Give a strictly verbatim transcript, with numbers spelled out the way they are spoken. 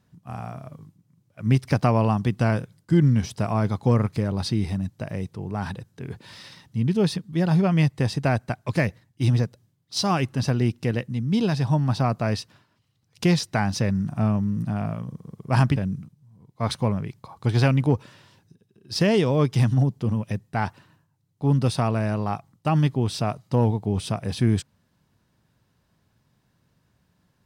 ää, mitkä tavallaan pitää kynnystä aika korkealla siihen, että ei tule lähdettyä. Niin nyt olisi vielä hyvä miettiä sitä, että okei, ihmiset saa itsensä liikkeelle, niin millä se homma saataisiin kestään sen ähm, äh, vähän pidemmän kaksi kolme viikkoa. Koska se on niinku, se ei ole oikein muuttunut, että kuntosaleilla tammikuussa, toukokuussa ja syyskuussa